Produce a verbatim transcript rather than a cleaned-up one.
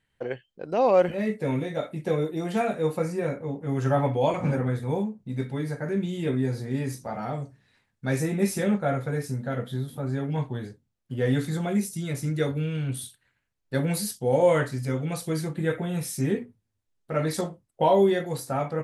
Cara, é da hora. É, então, legal. Então, eu, eu já, eu fazia, eu, eu jogava bola quando era mais novo, e depois academia, eu ia às vezes, parava. Mas aí, nesse ano, cara, eu falei assim, cara, eu preciso fazer alguma coisa. E aí eu fiz uma listinha, assim, de alguns, de alguns esportes, de algumas coisas que eu queria conhecer, para ver se eu, qual eu ia gostar para